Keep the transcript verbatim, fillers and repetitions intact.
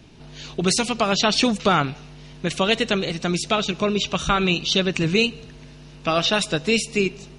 ובסוף הפרשה שוב פעם מפרט את המספר של כל משפחה משבט לוי, פרשה סטטיסטית,